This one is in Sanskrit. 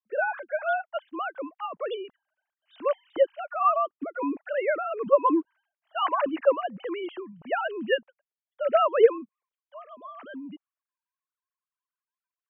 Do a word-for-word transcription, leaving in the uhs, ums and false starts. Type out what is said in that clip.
ग्राहकाः आपणे स्वस्य सकारात्मकं क्रयणानुभवं सामाजिकमाध्यमेषु व्याञ्जत् तदा वयं परमानन्दिताः